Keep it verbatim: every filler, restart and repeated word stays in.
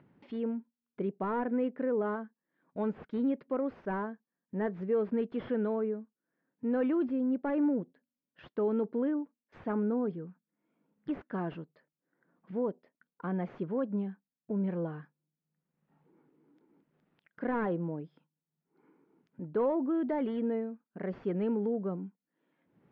Фим, три парные крыла, он скинет паруса над звездной тишиною, но люди не поймут, что он уплыл со мною, и скажут: вот она сегодня умерла. Край мой, долгою долиною, росяным лугом,